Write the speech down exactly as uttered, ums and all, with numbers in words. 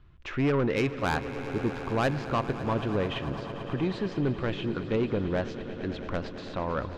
Trio in A-flat, with its kaleidoscopic modulations, produces an impression of vague unrest and suppressed sorrow.